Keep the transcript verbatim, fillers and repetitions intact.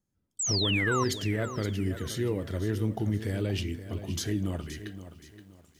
El guanyador és triat per adjudicació a través d'un comitè elegit pel Consell Nòrdic.